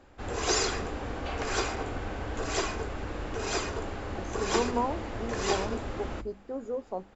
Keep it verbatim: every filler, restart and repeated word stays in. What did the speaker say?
À ce moment, Vivian poursuit toujours son